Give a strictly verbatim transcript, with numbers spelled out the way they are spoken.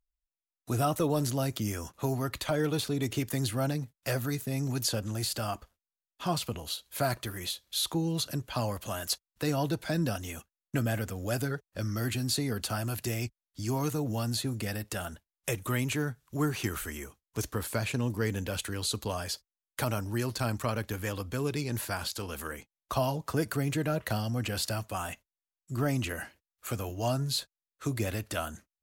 Without the ones like you, who work tirelessly to keep things running, everything would suddenly stop. Hospitals, factories, schools, and power plants, they all depend on you. No matter the weather, emergency, or time of day, you're the ones who get it done. At Grainger, we're here for you with professional-grade industrial supplies. Count on real-time product availability and fast delivery. Call, click Grainger dot com, or just stop by. Grainger, for the ones who get it done.